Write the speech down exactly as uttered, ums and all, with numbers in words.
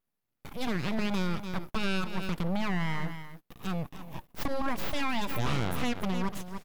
you know, I'm in a, a bed with like a mirror, and some more serious things happening, which